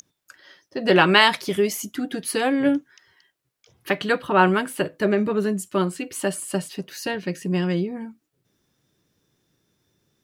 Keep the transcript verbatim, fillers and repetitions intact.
Tu sais, de la mère qui réussit tout toute seule, là. Fait que là, probablement que ça, t'as même pas besoin d'y penser, puis ça, ça se fait tout seul, fait que c'est merveilleux, là.